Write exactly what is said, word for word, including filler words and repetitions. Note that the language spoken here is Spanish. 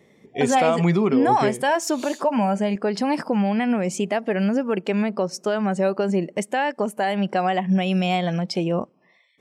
Estaba o sea, es, muy duro. No, okay. Estaba súper cómodo. O sea, el colchón es como una nubecita, pero no sé por qué me costó demasiado conseguir. Estaba acostada en mi cama a las nueve y media de la noche yo.